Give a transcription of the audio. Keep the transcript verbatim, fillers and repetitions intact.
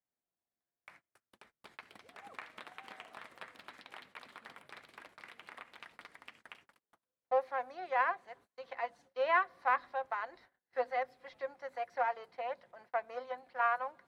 Pro Familia setzt sich als der Fachverband für selbstbestimmte Sexualität und Familienplanung